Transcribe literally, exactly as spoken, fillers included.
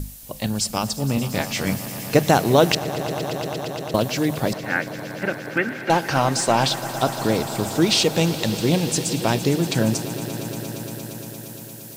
and responsible manufacturing. Get that luxury luxury price tag. Hit up quince dot com slash upgrade for free shipping and three hundred sixty-five day returns